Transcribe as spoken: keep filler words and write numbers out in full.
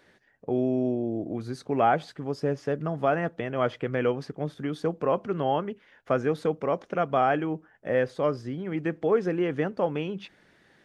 o- os esculachos que você recebe não valem a pena. Eu acho que é melhor você construir o seu próprio nome, fazer o seu próprio trabalho é, sozinho e depois ali, eventualmente.